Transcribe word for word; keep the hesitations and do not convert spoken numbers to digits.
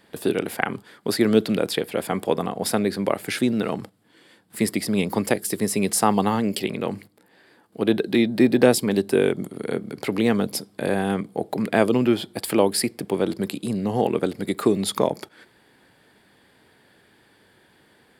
eller fyra eller fem. Och så skriver de ut de där tre, fyra, fem poddarna. Och sen liksom bara försvinner de. Det finns liksom ingen kontext. Det finns inget sammanhang kring dem. Och det är det, det, det där som är lite problemet. Eh, och om, även om du, ett förlag sitter på väldigt mycket innehåll och väldigt mycket kunskap.